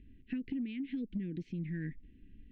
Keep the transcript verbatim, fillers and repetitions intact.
How could a man help noticing her?